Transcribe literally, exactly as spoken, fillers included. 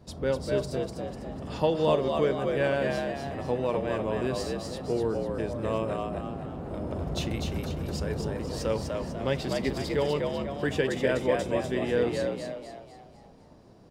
Belt system, a whole lot of equipment, guys, and a whole lot of ammo. This sport is not uh, cheap, to say the least. So I'm anxious to get this going. Appreciate you guys watching these videos.